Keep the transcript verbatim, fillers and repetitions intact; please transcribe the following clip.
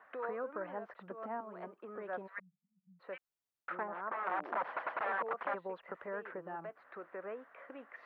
Preobryansk battalion breaking transport cables prepared for them.